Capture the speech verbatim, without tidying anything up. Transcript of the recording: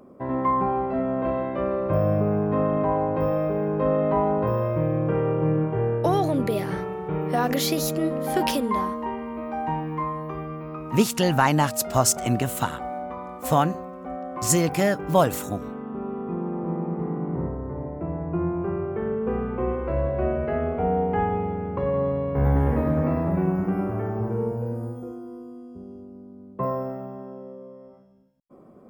Ohrenbär. Hörgeschichten für Kinder. Wichtel Weihnachtspost in Gefahr von Silke Wolfrum.